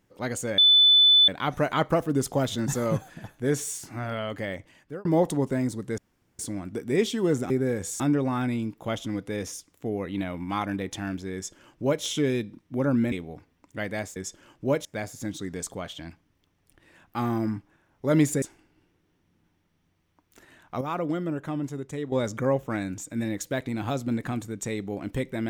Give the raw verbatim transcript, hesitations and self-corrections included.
like I said, I pre- I prefer this question. So this, uh, okay. There are multiple things with this one. The, the issue is this underlining question with this for, you know, modern day terms is what should, what are men able, right? That's this, what, that's essentially this question. Um, let me say, a lot of women are coming to the table as girlfriends and then expecting a husband to come to the table and pick them